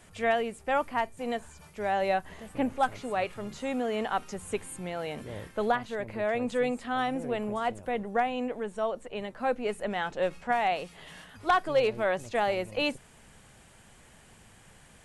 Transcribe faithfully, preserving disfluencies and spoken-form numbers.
Australia's feral cats in Australia can fluctuate from two million up to six million. Yeah, the latter occurring during times when widespread rain results in a copious amount of prey. Luckily for Australia's east